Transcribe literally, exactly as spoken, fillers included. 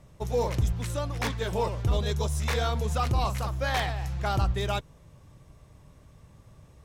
Expulsando o terror, não negociamos a nossa fé. Caráter